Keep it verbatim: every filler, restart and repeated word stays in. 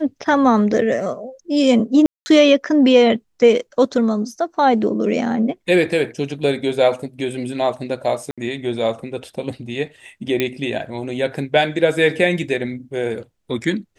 Tamamdır. Ee, Yine, yine suya yakın bir yerde oturmamızda fayda olur yani. Evet, evet, çocukları göz altın, gözümüzün altında kalsın diye, göz altında tutalım diye gerekli yani. Onu yakın, ben biraz erken giderim e, o gün.